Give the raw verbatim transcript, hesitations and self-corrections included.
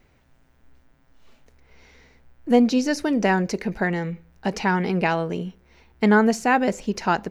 Then Jesus went down to Capernaum, a town in Galilee, and on the Sabbath he taught the